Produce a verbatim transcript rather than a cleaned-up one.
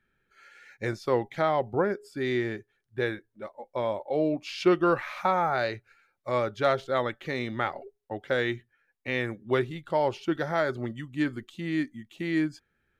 And so Kyle Brandt said that the uh, old sugar high uh, Josh Allen came out, okay? And what he calls sugar high is when you give the kid, your kids